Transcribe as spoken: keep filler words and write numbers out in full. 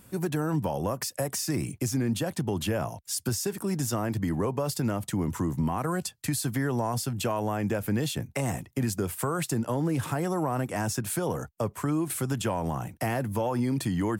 Juvederm Volux X C is an injectable gel specifically designed to be robust enough to improve moderate to severe loss of jawline definition, and it is the first and only hyaluronic acid filler approved for the jawline. Add volume to your